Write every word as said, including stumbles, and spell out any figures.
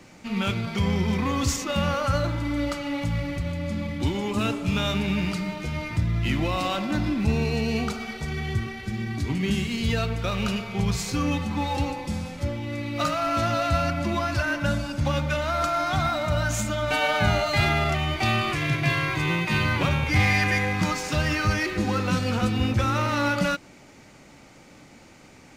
Nagdurusa buhat ng iwanan mo, umiiyak ang puso ko at wala ng pag-asa. Pag-ibig ko sa'yo'y walang hanggan.